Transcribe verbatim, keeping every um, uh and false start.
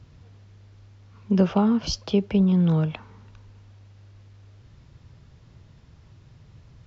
два в степени ноль